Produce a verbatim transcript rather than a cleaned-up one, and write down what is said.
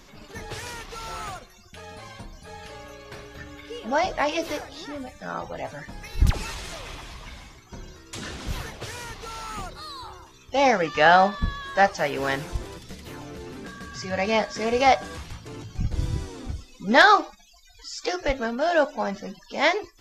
What? I hit the human. Oh, whatever. There we go. That's how you win. See what I get? See what I get? No! Stupid Mamoto points again?